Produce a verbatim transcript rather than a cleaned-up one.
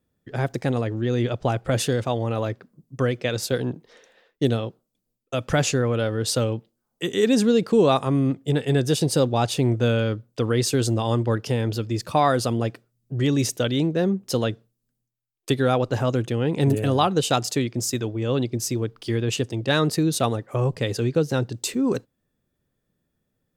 I have to kind of like really apply pressure if I want to like break at a certain, you know, a pressure or whatever. So it, it is really cool. I'm in, in addition to watching the, the racers and the onboard cams of these cars, I'm like really studying them to like figure out what the hell they're doing. And in yeah. a lot of the shots too, you can see the wheel and you can see what gear they're shifting down to. So I'm like, oh, okay, so he goes down to two.